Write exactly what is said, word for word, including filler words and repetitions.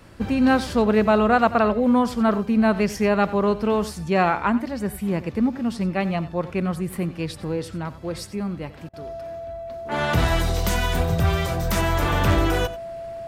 Rutina sobrevalorada para algunos, una rutina deseada por otros. Ya antes les decía que temo que nos engañan porque nos dicen que esto es una cuestión de actitud.